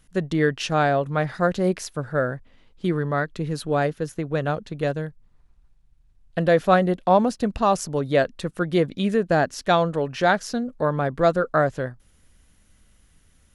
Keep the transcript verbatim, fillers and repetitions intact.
"The dear child, my heart aches for her," he remarked to his wife as they went out together. "And I find it almost impossible yet to forgive either that scoundrel Jackson or my brother Arthur."